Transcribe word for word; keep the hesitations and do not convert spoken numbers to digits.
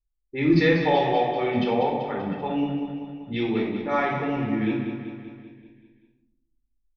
表姐放學去左葵涌耀榮街公園